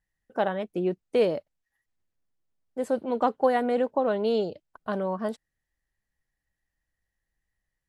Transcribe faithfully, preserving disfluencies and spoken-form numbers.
からねって言って、で、その学校辞める頃に、あの、繁殖